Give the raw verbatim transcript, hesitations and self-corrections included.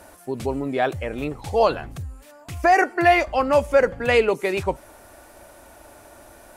fútbol mundial, Erling Haaland. ¿Fair play o no fair play lo que dijo